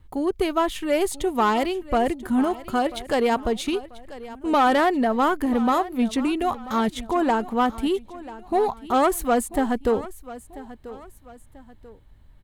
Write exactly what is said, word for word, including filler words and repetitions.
હું તેવા શ્રેષ્ઠ વાયરિંગ પર ઘણો ખર્ચ કર્યા પછી મારા નવા ઘરમાં વીજળીનો આંચકો લાગવાથી હું અસ્વસ્થ હતો.